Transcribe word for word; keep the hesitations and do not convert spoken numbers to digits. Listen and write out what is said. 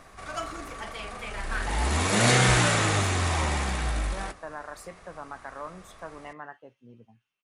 ก็ต้องขึ้นสิคะเจเพราะเจนั้นมาแล้วde la recepta de macarrons que donem en aquest llibre.